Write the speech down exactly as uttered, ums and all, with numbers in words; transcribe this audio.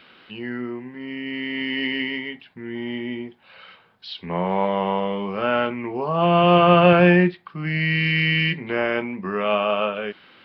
You meet me, small and white, clean and bright.